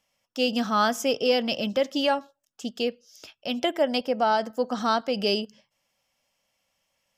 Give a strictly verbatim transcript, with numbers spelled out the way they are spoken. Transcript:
कि यहाँ से एयर ने एंटर किया, ठीक है। एंटर करने के बाद वो कहाँ पे गई,